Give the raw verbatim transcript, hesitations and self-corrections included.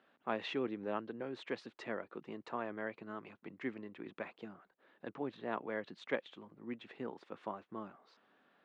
I assured him that under no stress of terror could the entire American army have been driven into his backyard, and pointed out where it had stretched along the ridge of hills for five miles.